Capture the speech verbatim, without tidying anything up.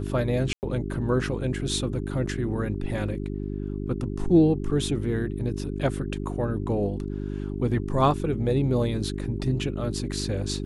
financial and commercial interests of the country were in panic, but the pool persevered in its effort to corner gold. With a profit of many millions contingent on success,